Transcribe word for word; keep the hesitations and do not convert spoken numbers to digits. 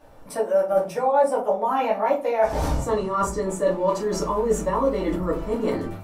to the, the jaws of the lion right there. Sunny Austin said Walters always validated her opinion.